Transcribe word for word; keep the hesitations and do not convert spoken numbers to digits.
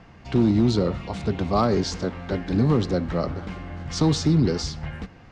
to the user of the device that, that delivers that drug. So seamless.